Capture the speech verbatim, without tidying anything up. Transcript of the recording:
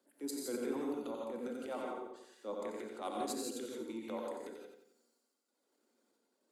test करते हो तो डॉग के अंदर क्या हो, डॉग के अंदर कामनेस नर्चर होगी, डॉग के अंदर